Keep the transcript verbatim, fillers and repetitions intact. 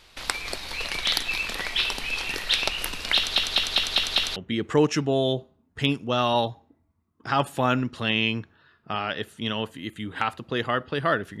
Be approachable, paint well, have fun playing. Uh, if you know, if if you have to play hard, play hard. If you're